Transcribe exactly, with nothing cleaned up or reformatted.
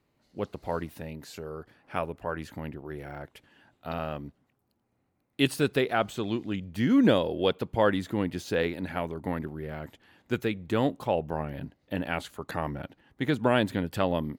what the party thinks or how the party's going to react. Um, it's that they absolutely do know what the party's going to say and how they're going to react, that they don't call Brian and ask for comment, because Brian's going to tell them